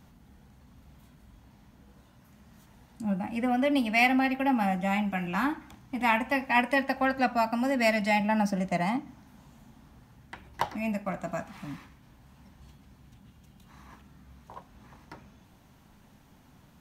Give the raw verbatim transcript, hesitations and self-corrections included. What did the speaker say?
அவ்வளோதான். இது வந்து நீங்கள் வேறு மாதிரி கூட நம்ம ஜாயின் பண்ணலாம். இது அடுத்த அடுத்தடுத்த கோலத்தில் பார்க்கும்போது வேறு ஜாயின்ட்லாம் நான் சொல்லித்தரேன். இந்த கோலத்தை பார்த்துக்கோங்க.